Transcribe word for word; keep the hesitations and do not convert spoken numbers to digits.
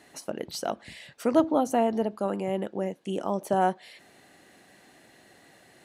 footage. So for lip gloss, I ended up going in with the Ulta